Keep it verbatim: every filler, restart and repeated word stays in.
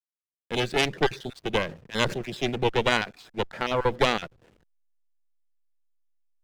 and is in Christians today. And that's what you see in the book of Acts, the power of God.